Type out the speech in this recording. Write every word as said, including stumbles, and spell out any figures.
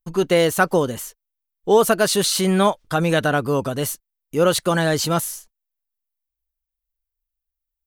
福亭佐光です。大阪出身の上方落語家です。よろしくお願いします。